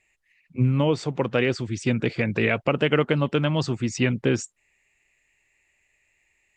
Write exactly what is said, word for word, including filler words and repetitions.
No soportaría suficiente gente. Y aparte creo que no tenemos suficientes